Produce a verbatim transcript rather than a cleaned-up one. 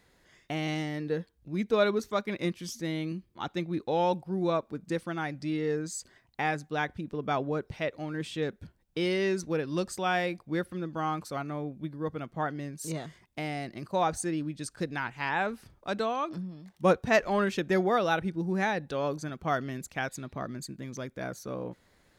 And we thought it was fucking interesting. I think we all grew up with different ideas as Black people about what pet ownership is, what it looks like. We're from the Bronx, so I know we grew up in apartments. Yeah. And in Co-op City, we just could not have a dog. Mm-hmm. But pet ownership, there were a lot of people who had dogs in apartments, cats in apartments, and things like that. So